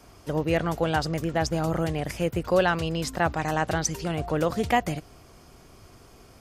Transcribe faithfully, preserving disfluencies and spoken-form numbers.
El Gobierno con las medidas de ahorro energético, la ministra para la Transición Ecológica, Teresa